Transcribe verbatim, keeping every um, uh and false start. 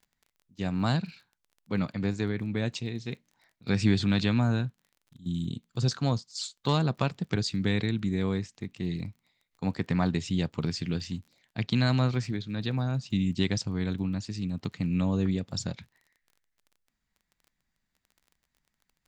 llamar, bueno, en vez de ver un V H S, recibes una llamada y, o sea, es como s- toda la parte, pero sin ver el video este que como que te maldecía, por decirlo así. Aquí nada más recibes una llamada si llegas a ver algún asesinato que no debía pasar.